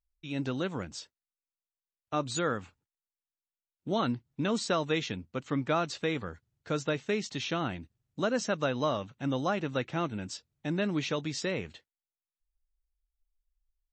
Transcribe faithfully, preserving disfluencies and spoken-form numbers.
and deliverance. Observe. one. No salvation but from God's favor, cause thy face to shine, let us have thy love and the light of thy countenance, and then we shall be saved.